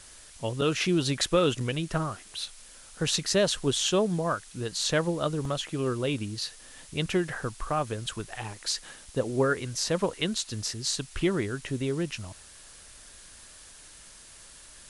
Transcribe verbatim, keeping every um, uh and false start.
Although she was exposed many times, her success was so marked that several other muscular ladies entered her province with acts that were in several instances superior to the original.